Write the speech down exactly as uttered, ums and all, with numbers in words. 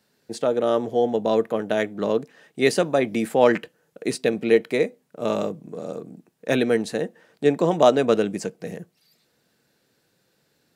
Instagram, home, about, contact, blog, ये सब by default इस टेम्पलेट के एलिमेंट्स हैं जिनको हम बाद में बदल भी सकते हैं।